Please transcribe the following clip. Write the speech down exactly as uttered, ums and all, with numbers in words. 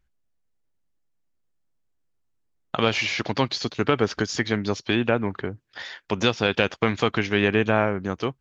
Ah bah je suis, je suis content que tu sautes le pas parce que tu sais que j'aime bien ce pays là, donc euh, pour te dire ça va être la troisième fois que je vais y aller là euh, bientôt.